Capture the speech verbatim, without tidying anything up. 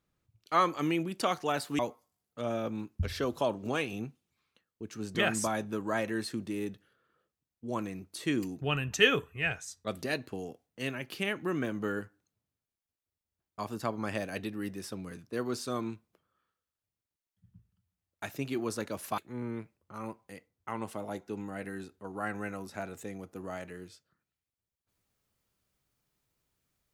Um, I mean, we talked last week about um, a show called Wayne, which was done yes. by the writers who did one and two. One and two, yes. Of Deadpool. And I can't remember off the top of my head. I did read this somewhere. There was some, I think it was like a five. Mm, I don't I don't know if I like them writers, or Ryan Reynolds had a thing with the writers.